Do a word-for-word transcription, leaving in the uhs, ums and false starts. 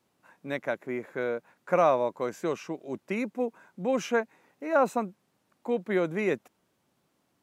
nekakvih krava koje su još u tipu buše i ja sam kupio dvije